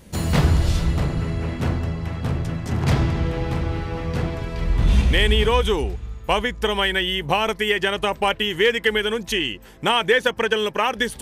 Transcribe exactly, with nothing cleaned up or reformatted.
నేను ఈ రోజు పవిత్రమైన ఈ భారతీయ జనతా పార్టీ వేదిక మీద నుంచి నా దేశ ప్రజలను ప్రార్థిస్తూ